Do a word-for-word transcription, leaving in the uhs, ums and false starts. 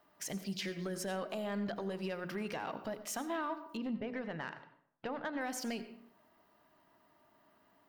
and featured Lizzo and Olivia Rodrigo, but somehow even bigger than that. Don't underestimate